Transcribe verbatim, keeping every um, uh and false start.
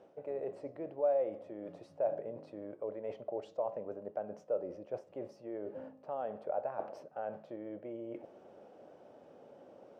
I think it's a good way to, to step into ordination course starting with independent studies. It just gives you time to adapt and to be